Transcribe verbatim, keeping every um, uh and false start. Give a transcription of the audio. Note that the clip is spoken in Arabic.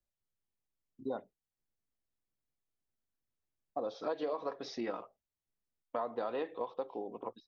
يعني خلاص اجي اخذك بالسياره، بعدي عليك واخذك وبتروح.